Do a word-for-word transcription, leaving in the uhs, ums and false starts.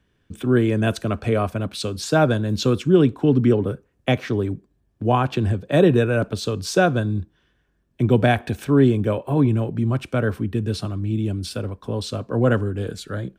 three, and that's going to pay off in episode seven. And so it's really cool to be able to actually watch and have edited at episode seven and go back to three and go, oh, you know, it'd be much better if we did this on a medium instead of a close-up or whatever it is, right?